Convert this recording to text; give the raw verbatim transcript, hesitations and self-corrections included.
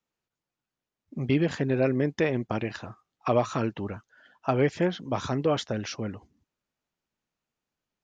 Vive generalmente en pareja, a baja altura, a veces bajando hasta el suelo.